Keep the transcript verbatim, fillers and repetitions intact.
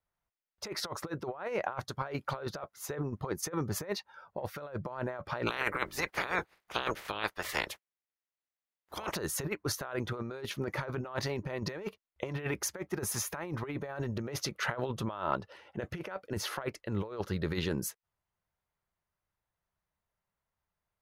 Tech stocks led the way. Afterpay closed up seven point seven percent, while fellow buy now pay later group Zipco climbed five percent. Qantas said it was starting to emerge from the COVID nineteen pandemic, and it expected a sustained rebound in domestic travel demand and a pickup in its freight and loyalty divisions.